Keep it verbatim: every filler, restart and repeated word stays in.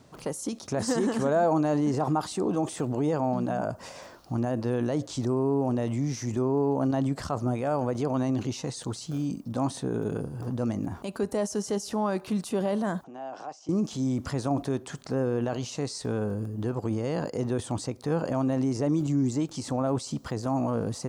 Classique. Classique, voilà. On a les arts martiaux, donc sur Bruyères, on a, on a de l'aïkido, on a du judo, on a du krav maga. On va dire, on a une richesse aussi dans ce domaine. Et côté association euh, culturelle ? On a Racine qui présente toute la, la richesse euh, de Bruyères et de son secteur. Et on a les Amis du musée qui sont là aussi présents euh, cette